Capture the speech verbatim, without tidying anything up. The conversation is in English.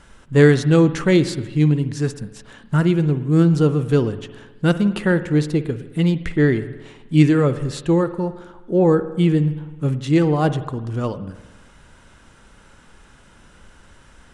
There is no trace of human existence, not even the ruins of a village, nothing characteristic of any period, either of historical or even of geological development.